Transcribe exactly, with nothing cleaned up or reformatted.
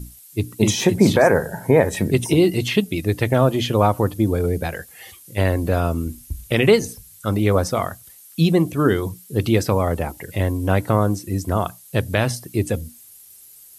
It, it, it should be just, better. Yeah, it should be. It, it, it should be. The technology should allow for it to be way, way better. And um, and it is on the E O S R, even through the D S L R adapter. And Nikon's is not. At best, it's a